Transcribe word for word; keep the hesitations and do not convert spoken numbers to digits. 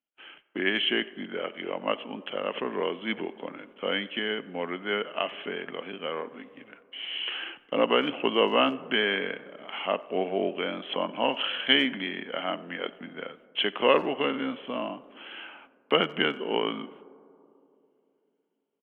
به یه شکلی در قیامت اون طرف رو راضی بکنه تا اینکه مورد عفو الهی قرار بگیره. بنابراین خداوند به حق و حقوق انسان ها خیلی اهمیت میده. چه کار بکنه انسان؟ باید بیاد